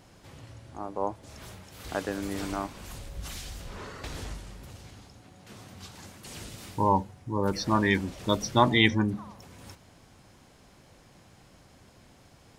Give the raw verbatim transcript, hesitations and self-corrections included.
Oh lol, I didn't even know. Well, well, that's not even. That's not even.